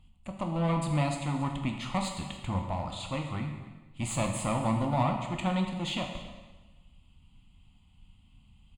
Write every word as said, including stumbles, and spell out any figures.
that the Lords Master were to be trusted to abolish slavery. He said so on the launch returning to the ship.